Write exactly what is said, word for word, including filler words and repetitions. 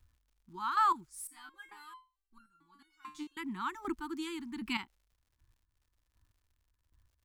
Wow, செமடா. உன்னோட முதல் ஹேட்ரிக்ல நானும் ஒரு பகுதியா இருந்திருக்கேன்.